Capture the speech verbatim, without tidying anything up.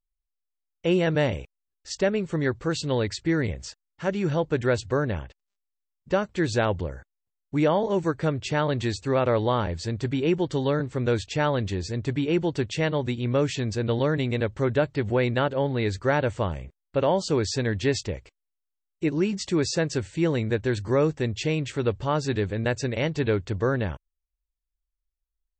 A M A. Stemming from your personal experience, how do you help address burnout? Doctor Zaubler. We all overcome challenges throughout our lives, and to be able to learn from those challenges and to be able to channel the emotions and the learning in a productive way not only is gratifying, but also is synergistic. It leads to a sense of feeling that there's growth and change for the positive, and that's an antidote to burnout.